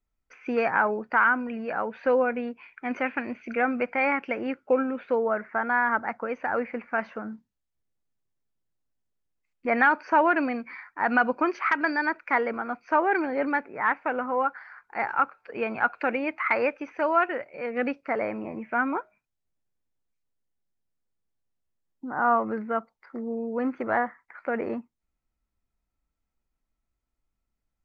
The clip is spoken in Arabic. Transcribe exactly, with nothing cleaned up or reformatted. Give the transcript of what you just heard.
شخصي او تعاملي او صوري. انت عارفه الانستجرام بتاعي هتلاقيه كله صور، فانا هبقى كويسه قوي في الفاشن. يعني انا اتصور من، ما بكونش حابه ان انا اتكلم، انا اتصور من غير ما ت- عارفه اللي هو أكت... يعني اكتريه حياتي صور غير الكلام، يعني فاهمه. اه بالظبط. وانتي بقى تختاري ايه؟